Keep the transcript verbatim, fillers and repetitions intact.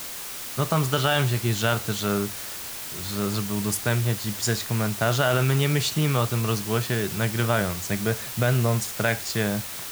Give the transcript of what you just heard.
No tam zdarzają się jakieś żarty, że, że żeby udostępniać i pisać komentarze, ale my nie myślimy o tym rozgłosie nagrywając, jakby będąc w trakcie